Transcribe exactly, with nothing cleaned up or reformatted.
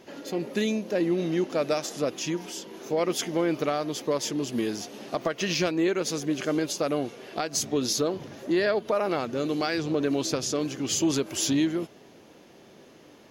São trinta e um mil cadastros ativos, fora os que vão entrar nos próximos meses. A partir de janeiro, esses medicamentos estarão à disposição e é o Paraná, dando mais uma demonstração de que o SUS é possível.